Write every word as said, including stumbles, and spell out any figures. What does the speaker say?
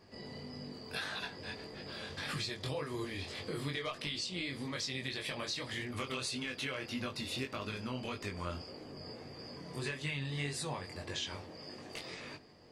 Vous êtes drôle, vous, vous débarquez ici et vous m'assénez des affirmations que je ne... Votre signature est identifiée par de nombreux témoins. Vous aviez une liaison avec Natacha?